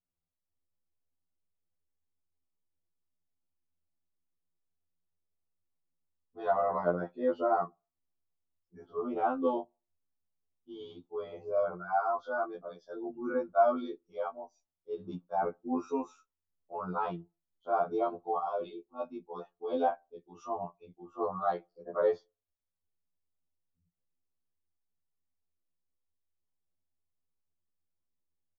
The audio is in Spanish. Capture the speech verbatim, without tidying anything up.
Mira, bueno, la verdad es que, o sea, yo estuve mirando y pues la verdad, o sea, me parece algo muy rentable, digamos, el dictar cursos online. O sea, digamos, como abrir una tipo de escuela de cursos, de cursos online. ¿Qué te parece?